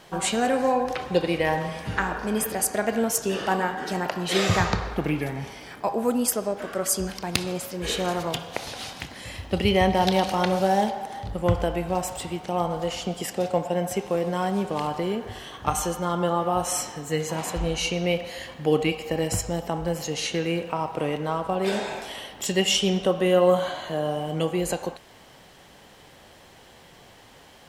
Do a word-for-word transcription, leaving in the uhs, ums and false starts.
Schillerovou. Dobrý den. A ministra spravedlnosti pana Jana Kněžínka. Dobrý den. O úvodní slovo poprosím paní ministryni Schillerovou. Dobrý den, dámy a pánové. Dovolte, abych vás přivítala na dnešní tiskové konferenci po jednání vlády a seznámila vás se zásadnějšími body, které jsme tam dnes řešili a projednávali. Především to byl nově zakotvený